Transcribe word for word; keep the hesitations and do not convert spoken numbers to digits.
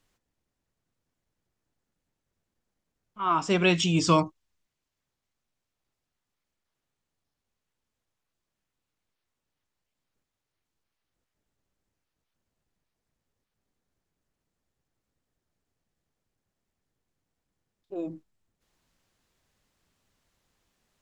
Ah, sei preciso. Sì.